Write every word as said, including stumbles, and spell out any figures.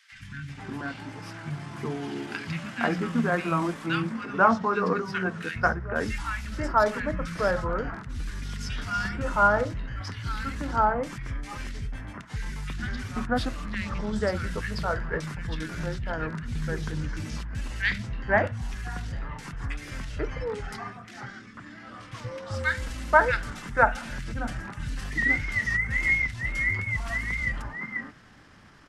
mathematics. So I guess you guys along with me. Without further ado, let's get started, guys. Say hi to my subscribers. Say hi. Say hi. इतना जब school जाएगी तो अपने सारे friends को बोलेगी मेरे चैनल को सब्सक्राइब करने के लिए, राइट? राइट? इतना इतना इतना